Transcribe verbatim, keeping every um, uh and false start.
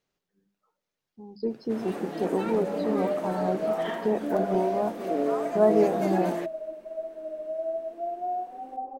inzuki zifite ubuki mu kanwa zifite ububabare mu